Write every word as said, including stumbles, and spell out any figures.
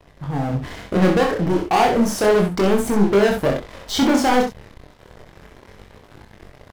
home. In her book, The Art and Soul of Dancing Barefoot, she desires